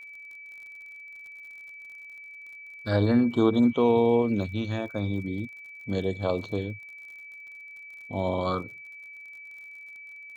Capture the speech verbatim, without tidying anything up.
Alan Turing तो नहीं है कहीं भी मेरे ख्याल से। और